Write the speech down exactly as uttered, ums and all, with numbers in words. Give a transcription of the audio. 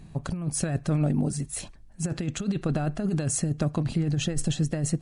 okrenut svetovnoj muzici. Zato i čudi podatak da se tokom hiljadu šessto šezdeset